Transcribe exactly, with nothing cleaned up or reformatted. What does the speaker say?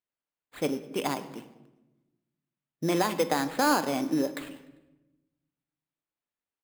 selitti äiti. Me lähdetään saareen yöksi.